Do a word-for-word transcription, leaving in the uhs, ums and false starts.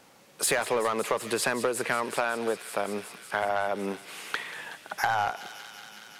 Seattle around the twelfth of December is the current plan, with um, um, uh,